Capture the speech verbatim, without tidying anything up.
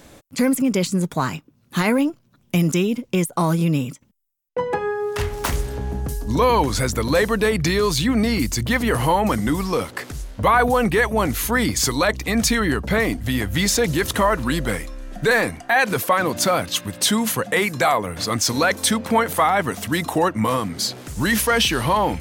Terms and conditions apply. Hiring? Indeed is all you need. Lowe's has the Labor Day deals you need to give your home a new look. Buy one, get one free select interior paint via Visa gift card rebate. Then, add the final touch with two for eight dollars on select two point five or three quart mums. Refresh your home